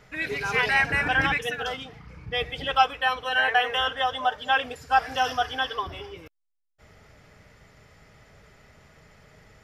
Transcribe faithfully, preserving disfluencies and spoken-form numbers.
ਤੇ ਪਿਛਲੇ ਕਾਫੀ ਟਾਈਮ ਤੋਂ ਇਹਨਾਂ ਨੇ ਟਾਈਮ ਟੇਬਲ ਵੀ ਆਪਦੀ ਮਰਜ਼ੀ ਨਾਲ ਹੀ ਮਿਕਸ ਕਰ ਦਿੰਦੇ, ਆਪਦੀ ਮਰਜ਼ੀ ਨਾਲ ਚਲਾਉਂਦੇ ਜੀ।